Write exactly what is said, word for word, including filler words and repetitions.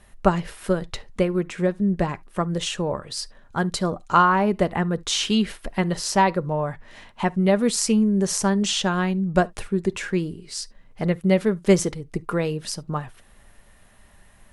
By foot they were driven back from the shores, until I that am a chief and a sagamore have never seen the sun shine but through the trees, and have never visited the graves of my